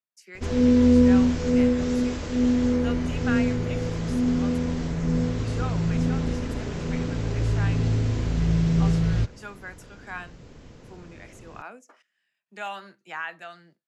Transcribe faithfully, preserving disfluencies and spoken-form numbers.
veertien is wel en dat die mij een berichtje ging sturen. Want hoezo, weet je wel? Het is niet helemaal niet meer in mijn bewustzijn. Als we zo ver teruggaan, ik voel me nu echt heel oud. Dan, ja, dan